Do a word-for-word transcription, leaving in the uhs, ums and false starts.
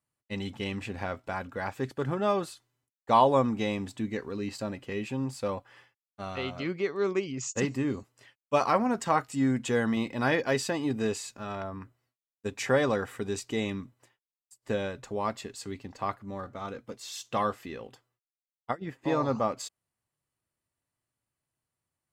any game should have bad graphics, but who knows? Gollum games do get released on occasion, so uh, they do get released. They do. But I want to talk to you, Jeremy, and I, I sent you this um, the trailer for this game to to watch it so we can talk more about it. But Starfield, how are you feeling oh. about?